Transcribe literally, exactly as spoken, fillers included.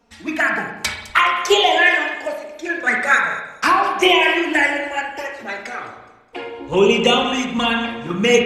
We got go. I'll kill a lion because it killed my cow. How dare you, lion man, touch my cow? Hold it down, big man. You make